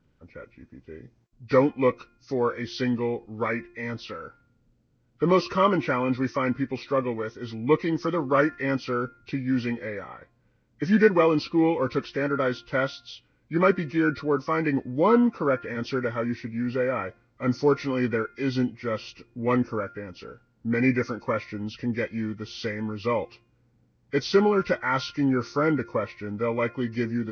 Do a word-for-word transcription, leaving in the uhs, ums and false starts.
on ChatGPT. Don't look for a single right answer. The most common challenge we find people struggle with is looking for the right answer to using A I. If you did well in school or took standardized tests, you might be geared toward finding one correct answer to how you should use A I. Unfortunately, there isn't just one correct answer. Many different questions can get you the same result. It's similar to asking your friend a question. They'll likely give you the